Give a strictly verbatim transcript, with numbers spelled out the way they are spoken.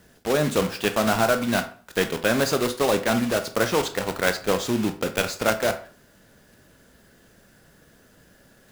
Spojencom Štefana Harabina. K tejto téme sa dostal aj kandidát z Prešovského krajského súdu Peter Straka.